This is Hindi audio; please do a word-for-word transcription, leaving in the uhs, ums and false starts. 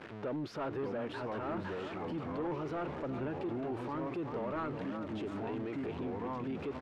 दम साधे बैठा था कि दो हज़ार पंद्रह के तूफान के दौरान चेन्नई में कहीं बिजली के